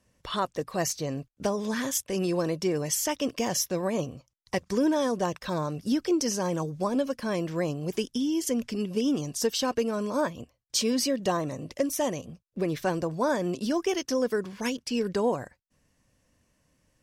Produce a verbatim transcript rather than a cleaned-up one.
Pop the question, the last thing you want to do is second-guess the ring. At Blue Nile dot com, you can design a one-of-a-kind ring with the ease and convenience of shopping online. Choose your diamond and setting. When you find the one, you'll get it delivered right to your door.